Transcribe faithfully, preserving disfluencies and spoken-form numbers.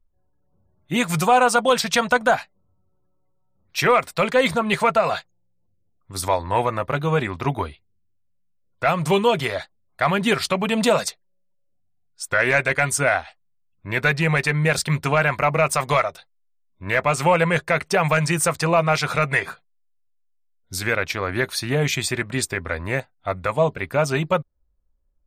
Их в два раза больше, чем тогда. Черт, только их нам не хватало! Взволнованно проговорил другой. Там двуногие! Командир, что будем делать? Стоять до конца! Не дадим этим мерзким тварям пробраться в город! Не позволим их когтям вонзиться в тела наших родных! Зверочеловек в сияющей серебристой броне отдавал приказы и под...